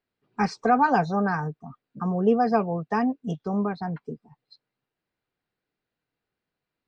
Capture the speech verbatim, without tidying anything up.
Es troba a la zona alta, amb olives al voltant i tombes antigues.